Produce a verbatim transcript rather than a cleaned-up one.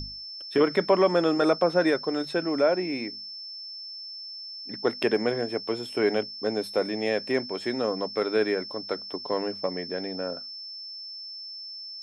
Sí, porque por lo menos me la pasaría con el celular y, y cualquier emergencia, pues estoy en el, en esta línea de tiempo, si no, no perdería el contacto con mi familia ni nada.